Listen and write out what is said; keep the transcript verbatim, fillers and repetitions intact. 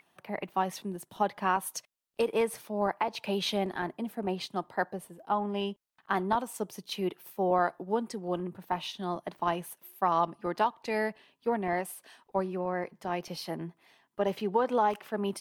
healthcare advice from this podcast. It is for education and informational purposes only, and not a substitute for one-to-one professional advice from your doctor, your nurse, or your dietitian. But if you would like for me to